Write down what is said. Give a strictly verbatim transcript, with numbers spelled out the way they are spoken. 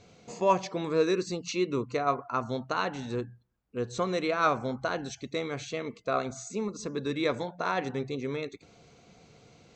forte como verdadeiro sentido, que é a, a vontade de a vontade dos que temem Hashem, que está lá em cima da sabedoria, a vontade do entendimento,